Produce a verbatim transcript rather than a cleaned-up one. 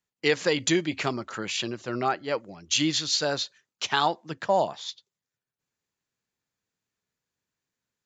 if they do become a Christian, if they're not yet one. Jesus says, count the cost.